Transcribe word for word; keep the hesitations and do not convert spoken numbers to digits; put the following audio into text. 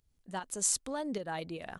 That's a splendid idea.